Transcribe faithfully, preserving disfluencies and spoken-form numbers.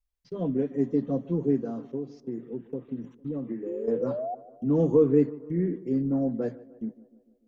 L'ensemble était entouré d'un fossé au profil triangulaire, non revêtu et non bâti.